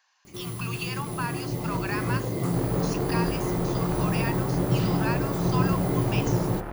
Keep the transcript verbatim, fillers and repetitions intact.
Incluyeron varios programas musicales surcoreanos y duraron solo un mes.